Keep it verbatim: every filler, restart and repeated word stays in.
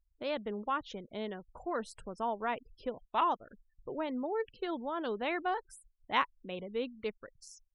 They had been watchin', and of course 'twas all right to kill father, but when Mord killed one o' their bucks, that made a big difference.